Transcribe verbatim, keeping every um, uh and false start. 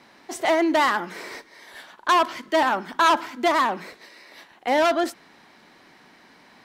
And down, up, down, up, down. Elbows